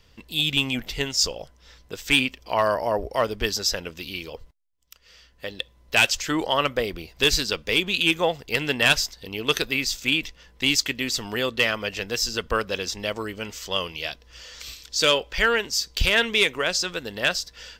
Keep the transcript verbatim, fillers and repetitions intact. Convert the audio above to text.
eating utensil. The feet are, are, are the business end of the eagle. And that's true on a baby. This is a baby eagle in the nest, and you look at these feet, these could do some real damage, and this is a bird that has never even flown yet. So parents can be aggressive in the nest,